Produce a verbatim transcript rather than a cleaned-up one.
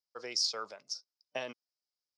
of a servant. And